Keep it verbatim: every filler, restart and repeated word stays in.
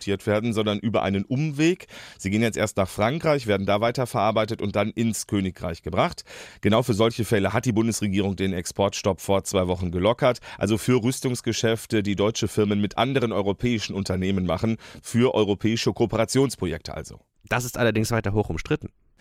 transportiert werden, sondern über einen Umweg. Sie gehen jetzt erst nach Frankreich, werden da weiterverarbeitet und dann ins Königreich gebracht. Genau für solche Fälle hat die Bundesregierung den Exportstopp vor zwei Wochen gelockert. Also für Rüstungsgeschäfte, die deutsche Firmen mit anderen europäischen Unternehmen machen, für europäische Kooperationsprojekte also. Das ist allerdings weiter hoch umstritten.